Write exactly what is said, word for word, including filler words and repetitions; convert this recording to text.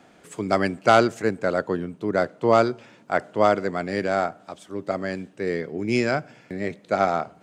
Fundamental frente a la coyuntura actual actuar de manera absolutamente unida en esta